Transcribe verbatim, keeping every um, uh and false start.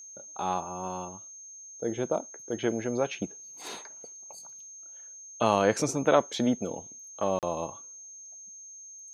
A takže tak, takže můžeme začít. Uh, jak jsem sem teda přilítnul? Uh,